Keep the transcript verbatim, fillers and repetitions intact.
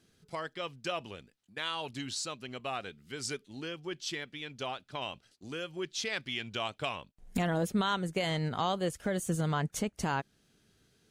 Park of Dublin. Now do something about it. Visit live with champion dot com. live with champion dot com. I don't know, this mom is getting all this criticism on TikTok.